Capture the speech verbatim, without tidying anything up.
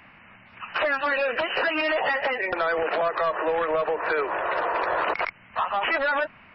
This is the unit. And, and I will block off lower level two. Uh-huh.